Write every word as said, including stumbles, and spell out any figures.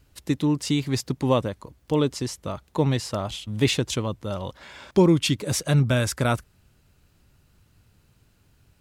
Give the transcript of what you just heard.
v titulcích vystupovat jako policista, komisař, vyšetřovatel, poručík S N B, zkrátka